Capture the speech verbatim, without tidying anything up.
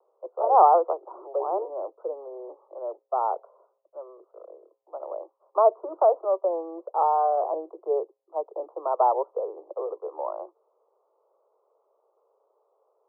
It's like, I know, I was like, when? You know, putting me in a box and immediately run away. My two personal things are I need to get, like, into my Bible study a little bit more.